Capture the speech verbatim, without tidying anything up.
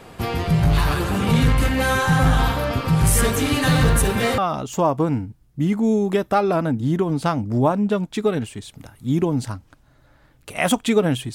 수합은 미국의 달러는 이론상 무한정 찍어낼 수 있습니다. 이론상 계속 찍어낼 수 있습니다.